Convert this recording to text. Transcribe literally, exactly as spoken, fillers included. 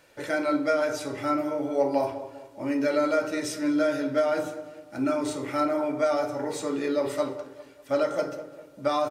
كان الباعث سبحانه هو الله، ومن دلالات اسم الله الباعث أنه سبحانه باعث الرسل إلى الخلق، فلقد بعث